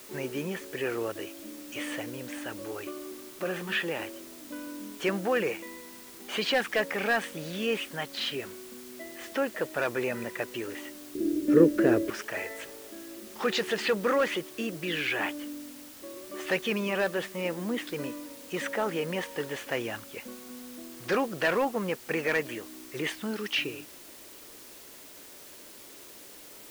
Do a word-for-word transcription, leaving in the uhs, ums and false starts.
наедине с природой и самим собой, поразмышлять. Тем более, сейчас как раз есть над чем. Столько проблем накопилось, рука опускается. Хочется все бросить и бежать. С такими нерадостными мыслями искал я место для стоянки. Вдруг дорогу мне преградил лесной ручей.